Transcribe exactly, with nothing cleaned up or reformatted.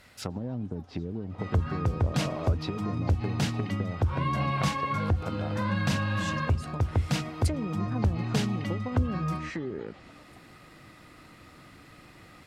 什么样的结论或者是呃结果呢？就现在很难判判断。是没错，这里我们看到说美国方面呢是